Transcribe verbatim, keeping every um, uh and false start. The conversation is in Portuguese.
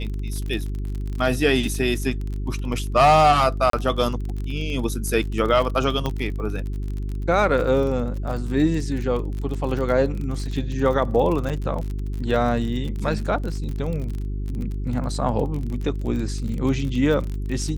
isso mesmo. Mas e aí, você, você costuma estudar, tá jogando um pouquinho, você disse aí que jogava, tá jogando o quê, por exemplo? Cara, uh, às vezes, eu jogo, quando eu falo jogar é no sentido de jogar bola, né, e tal. E aí, mas cara, assim, tem um, em relação a hobby, muita coisa, assim. Hoje em dia, esse,